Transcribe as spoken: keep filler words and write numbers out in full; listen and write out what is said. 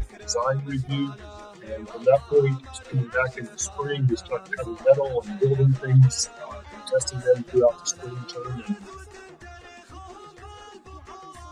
design review. And from that point, just coming back in the spring, we started cutting metal and building things, uh, and testing them throughout the spring term. And